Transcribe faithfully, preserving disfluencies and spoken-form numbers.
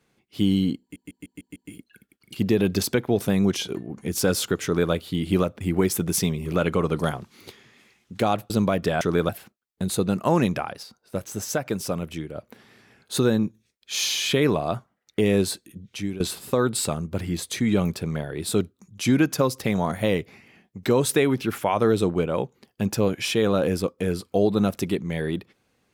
he he did a despicable thing, which it says scripturally, like he he let he wasted the semen, he let it go to the ground. God was him by death, and so then Onan dies. That's the second son of Judah. So then Shelah is Judah's third son, but he's too young to marry. So Judah tells Tamar, hey, go stay with your father as a widow until Shelah is is old enough to get married.